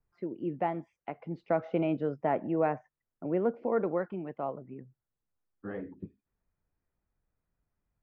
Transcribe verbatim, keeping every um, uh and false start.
to events at construction angels dot U S, and we look forward to working with all of you. Great.